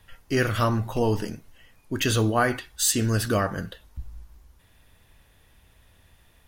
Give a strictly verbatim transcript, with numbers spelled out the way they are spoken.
Irham clothing, which is a white, seamless garment.